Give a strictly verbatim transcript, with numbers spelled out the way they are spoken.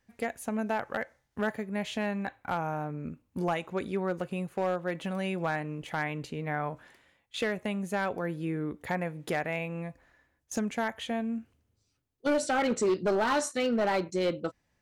get some of that re- recognition, um, like what you were looking for originally when trying to, you know, share things out? Were you kind of getting some traction? We were starting to. The last thing that I did before